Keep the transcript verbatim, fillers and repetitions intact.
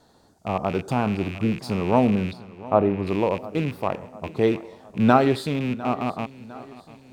uh, at the times of the Greeks and the Romans, uh, there was a lot of infighting. Okay, now you're seeing uh, uh, uh,